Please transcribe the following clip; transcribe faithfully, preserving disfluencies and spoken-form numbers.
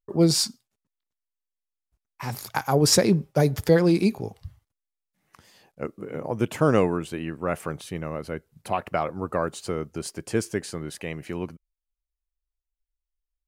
was, I, I would say, like fairly equal. Uh, the turnovers that you referenced, you know, as I talked about in regards to the statistics of this game, if you look at